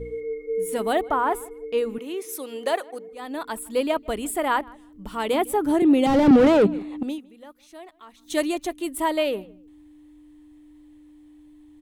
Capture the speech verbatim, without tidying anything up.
जवळपास एवढी सुंदर उद्यानं असलेल्या परिसरात भाड्याचं घर मिळाल्यामुळे मी विलक्षण आश्चर्यचकित झाले.